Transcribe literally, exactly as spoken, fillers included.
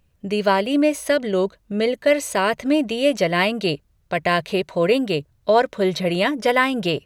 दिवाली में सब लोग मिलकर साथ में दीये जलाएंगे, पटाखे फोड़ेंगे और फुलझड़ियाँ जलाएंगे।